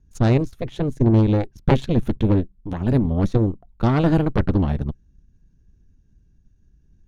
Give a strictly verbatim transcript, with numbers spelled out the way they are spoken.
Science fiction സിനിമയിലെ special ഇഫക്റ്റുകൾ വളരെ മോശവും കാലഹരണപ്പെട്ടതുമായിരുന്നു.